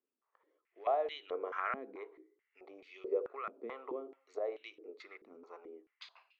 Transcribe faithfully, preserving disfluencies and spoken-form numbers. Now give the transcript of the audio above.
Wali na maharage ndivyo vyakula pendwa zaidi nchini Tanzania.